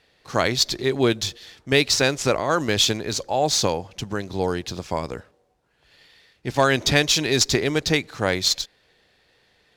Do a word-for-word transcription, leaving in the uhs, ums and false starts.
Christ, it would make sense that our mission is also to bring glory to the Father. If our intention is to imitate Christ,